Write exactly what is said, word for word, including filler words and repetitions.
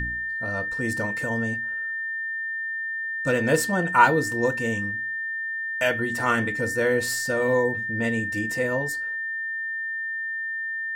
Uh, please don't kill me. But in this one, I was looking every time because there's so many details.